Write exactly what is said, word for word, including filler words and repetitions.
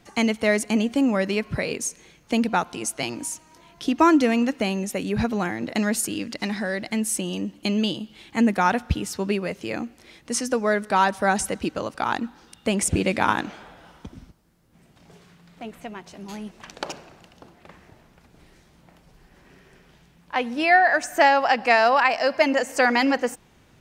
And if there is anything worthy of praise, think about these things. Keep on doing the things that you have learned and received and heard and seen in me, and the God of peace will be with you. This is the word of God for us, the people of God. Thanks be to God. Thanks so much, Emily. A year or so ago, I opened a sermon with a